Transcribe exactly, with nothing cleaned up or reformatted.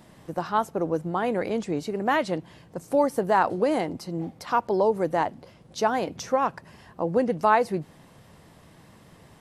to the hospital with minor injuries. You can imagine the force of that wind to topple over that giant truck. A wind advisory